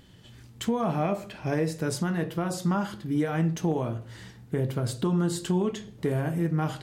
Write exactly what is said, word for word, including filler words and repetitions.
Torhaft heißt, dass man etwas macht wie ein Tor. Wer etwas Dummes tut, der macht